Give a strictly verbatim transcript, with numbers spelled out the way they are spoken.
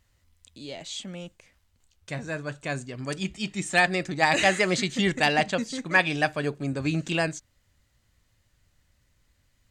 ilyesmik. Kezded, vagy kezdjem? Vagy itt, itt is szeretnéd, hogy elkezdjem, és így hirtelen lecsapsz, és akkor megint lefagyok, mint a Win kilenc.